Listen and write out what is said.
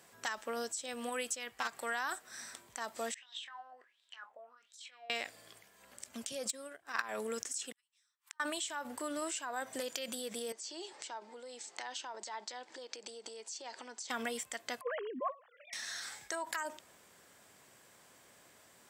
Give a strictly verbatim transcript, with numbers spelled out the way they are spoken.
তারপর হচ্ছে মরিচের পাকোড়া, তারপর শশা, তারপর হচ্ছে খেজুর, আর ওগুলো তো ছিল। আমি সবগুলো সবার প্লেটে দিয়ে দিয়েছি, সবগুলো ইফতার সব যার যার প্লেটে দিয়ে দিয়েছি। এখন হচ্ছে আমরা ইফতারটা তো কাল